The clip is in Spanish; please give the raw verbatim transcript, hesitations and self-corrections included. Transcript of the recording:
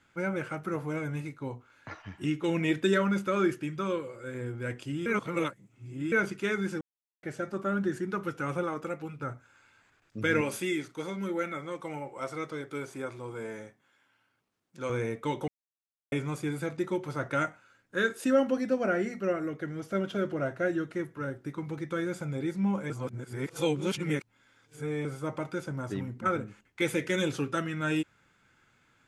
voy a viajar pero fuera de México. Y como unirte ya a un estado distinto eh, de aquí. Pero, y así que dices que sea totalmente distinto, pues te vas a la otra punta. Pero Ujú. sí, cosas muy buenas, ¿no? Como hace rato ya tú decías lo de, lo de, como, como es, ¿no? Si es desértico, pues acá, eh, sí va un poquito por ahí, pero lo que me gusta mucho de por acá, yo que practico un poquito ahí de senderismo, es donde se- eso, esa parte se me hace Sí. muy padre. Ujú. Que sé que en el sur también hay